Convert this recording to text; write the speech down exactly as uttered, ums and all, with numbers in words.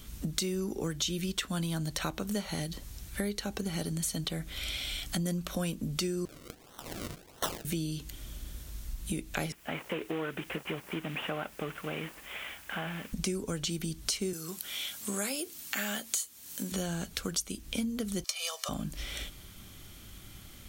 dew or G V twenty on the top of the head, very top of the head in the center, and then point dew V. You, I, I say or because you'll see them show up both ways. Uh, dew or G V two right at the towards the end of the tailbone.